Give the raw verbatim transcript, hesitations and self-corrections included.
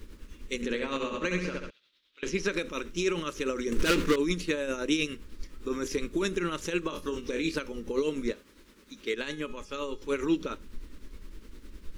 entregado a la prensa, precisa que partieron hacia la oriental provincia de Darién, donde se encuentra una selva fronteriza con Colombia y que el año pasado fue ruta